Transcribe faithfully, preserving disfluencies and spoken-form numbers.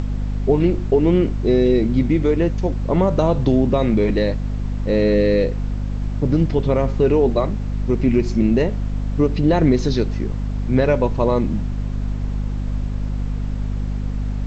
Onun onun e, gibi böyle çok ama daha doğudan böyle e, kadın fotoğrafları olan profil resminde profiller mesaj atıyor. Merhaba falan